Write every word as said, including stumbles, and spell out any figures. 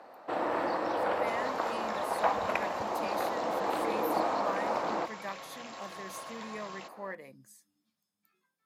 The band gained a solid reputation for faithful live reproduction of their studio recordings.